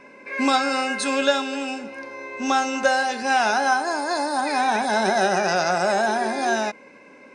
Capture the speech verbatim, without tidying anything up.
മഞ്ജുലം മന്ദഹാ